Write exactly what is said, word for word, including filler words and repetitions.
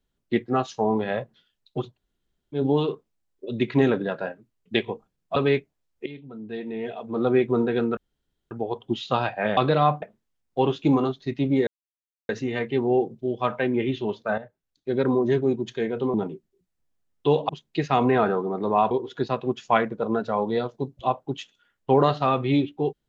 कितना स्ट्रांग है उसमें वो दिखने लग जाता है। देखो, अब एक एक बंदे ने, अब मतलब एक बंदे के अंदर बहुत गुस्सा है, अगर आप, और उसकी मनोस्थिति भी ऐसी है कि वो वो हर टाइम यही सोचता है कि अगर मुझे कोई कुछ कहेगा तो मैं नहीं, तो आप उसके सामने आ जाओगे, मतलब आप उसके साथ कुछ फाइट करना चाहोगे या उसको आप कुछ थोड़ा सा भी उसको